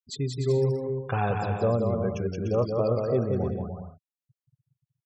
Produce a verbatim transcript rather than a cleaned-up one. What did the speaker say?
چیزی رو قدردانی و جلوی برای خیلی مهمه.